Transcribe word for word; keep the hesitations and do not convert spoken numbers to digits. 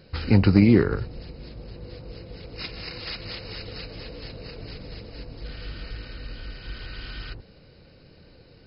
into the ear.